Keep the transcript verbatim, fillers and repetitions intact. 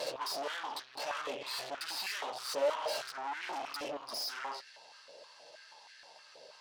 was normal to carry, but the seal thought that really didn't deserve